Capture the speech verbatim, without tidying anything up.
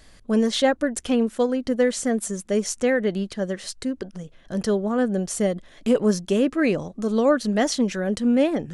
When the shepherds came fully to their senses, they stared at each other stupidly, until one of them said, "It was Gabriel, the Lord's messenger unto men."